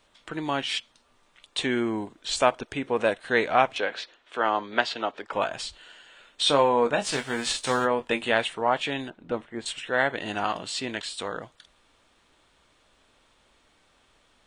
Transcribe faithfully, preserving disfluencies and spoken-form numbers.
pretty much to stop the people that create objects from messing up the class. So that's it for this tutorial. Thank you guys for watching. Don't forget to subscribe, and I'll see you next tutorial.